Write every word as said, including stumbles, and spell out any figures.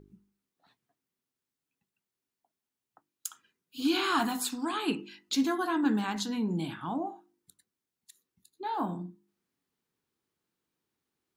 Yeah, that's right. Do you know what I'm imagining now? No.